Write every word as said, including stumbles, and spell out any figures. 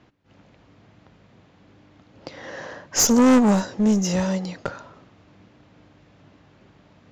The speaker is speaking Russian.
слава медяник